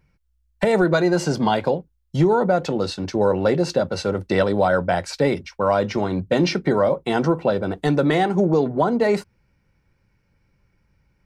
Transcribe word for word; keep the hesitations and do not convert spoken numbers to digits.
Hey everybody, this is Michael. You are about to listen to our latest episode of Daily Wire Backstage, where I join Ben Shapiro, Andrew Klavan, and the man who will one day